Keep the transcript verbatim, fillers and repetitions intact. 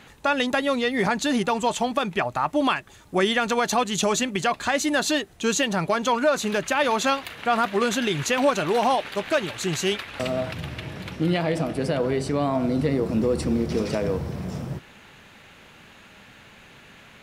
但林丹用言语和肢体动作充分表达不满。唯一让这位超级球星比较开心的是，就是现场观众热情的加油声，让他不论是领先或者落后，都更有信心。呃，明天还有一场决赛，我也希望明天有很多球迷给我加油。